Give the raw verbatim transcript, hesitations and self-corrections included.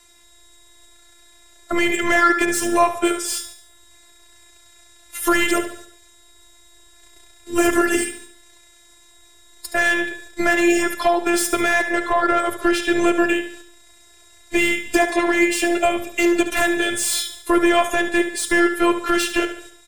I mean, the Americans love this. Freedom, liberty, and many have called this the Magna Carta of Christian liberty, the Declaration of Independence for the authentic, Spirit-filled Christian.